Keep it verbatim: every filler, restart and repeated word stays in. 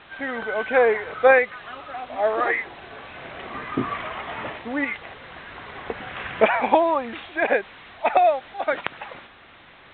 tube. Okay, thanks. All right. Sweet. Holy shit. Oh, fuck.